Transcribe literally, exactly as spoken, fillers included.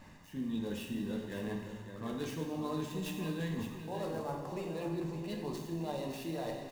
Sünniler, Şiiler yani kardeş olmamaları için hiçbir neden yok. All of them are clean, they're beautiful people, Sunni and Shia.